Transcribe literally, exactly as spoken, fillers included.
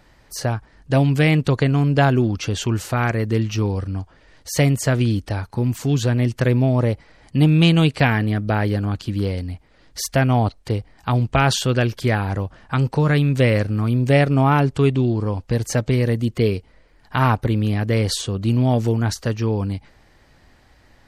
da un vento che non dà luce sul fare del giorno, senza vita, confusa nel tremore, nemmeno i cani abbaiano a chi viene. Stanotte, a un passo dal chiaro, ancora inverno, inverno alto e duro, per sapere di te. Aprimi adesso di nuovo una stagione,